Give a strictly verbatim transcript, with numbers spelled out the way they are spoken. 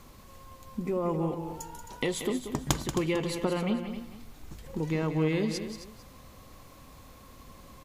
Yo hago esto, este collar es para mí. Lo que hago es